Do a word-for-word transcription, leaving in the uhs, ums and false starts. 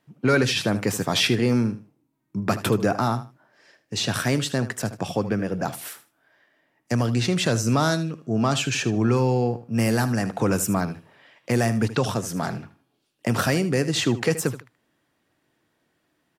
לא אלה שיש להם כסף, עשירים בתודעה, זה שהחיים שלהם קצת פחות במרדף. הם מרגישים שהזמן הוא משהו שהוא לא נעלם להם כל הזמן, אלא הם בתוך הזמן. הם חיים באיזשהו קצב